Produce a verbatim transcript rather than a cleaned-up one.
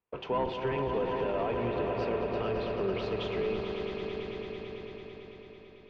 a twelve string, but uh, I've used it several times for six string.